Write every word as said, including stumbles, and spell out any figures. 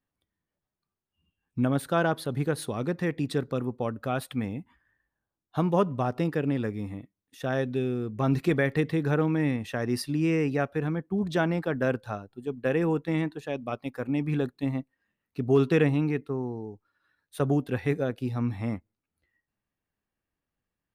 नमस्कार, आप सभी का स्वागत है टीचर पर्व पॉडकास्ट में। हम बहुत बातें करने लगे हैं। शायद बंध के बैठे थे घरों में, शायद इसलिए या फिर हमें टूट जाने का डर था। तो जब डरे होते हैं तो शायद बातें करने भी लगते हैं कि बोलते रहेंगे तो सबूत रहेगा कि हम हैं।